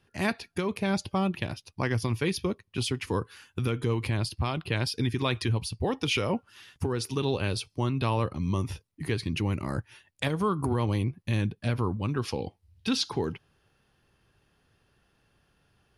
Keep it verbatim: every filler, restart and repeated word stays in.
at GoCast Podcast. Like us on Facebook, just search for the GoCast Podcast. And if you'd like to help support the show for as little as one dollar a month, you guys can join our ever-growing and ever-wonderful Discord.